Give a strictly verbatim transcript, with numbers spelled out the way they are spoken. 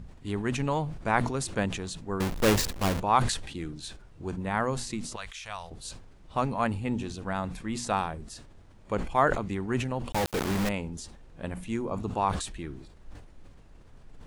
The original backless benches were replaced by box pews with narrow seats like shelves, hung on hinges around three sides, but part of the original pulpit remains and a few of the box pews.